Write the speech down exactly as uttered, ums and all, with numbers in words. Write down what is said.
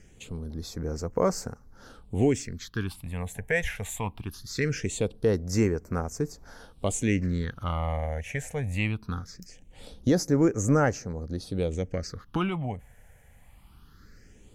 мы для себя запасы. восемь четыреста девяносто пять шестьсот тридцать семь шестьдесят пять девятнадцать. Последние а, числа девятнадцать. Если вы значимых для себя запасов по любой